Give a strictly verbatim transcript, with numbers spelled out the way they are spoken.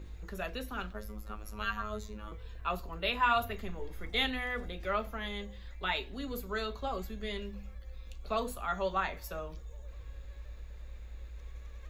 Because at this time, the person was coming to my house, you know. I was going to their house. They came over for dinner with their girlfriend. Like, we was real close. We've been close our whole life. So,